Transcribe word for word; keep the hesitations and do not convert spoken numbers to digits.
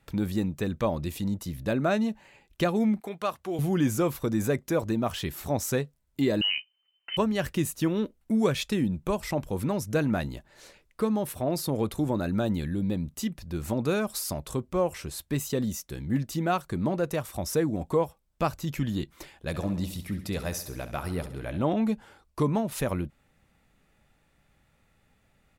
ne viennent-elles pas en définitive d'Allemagne? Caroom compare pour vous les offres des acteurs des marchés français et allemands. Première question, où acheter une Porsche en provenance d'Allemagne? Comme en France, on retrouve en Allemagne le même type de vendeurs, centre Porsche, spécialistes multimarques, mandataires français ou encore particuliers. La grande difficulté reste la barrière de la langue. Comment faire le